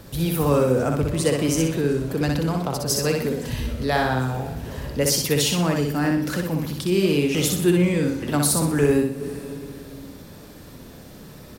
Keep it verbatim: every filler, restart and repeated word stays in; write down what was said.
vivre un peu plus apaisé que, que maintenant, parce que c'est vrai que la, la situation elle est quand même très compliquée et j'ai soutenu l'ensemble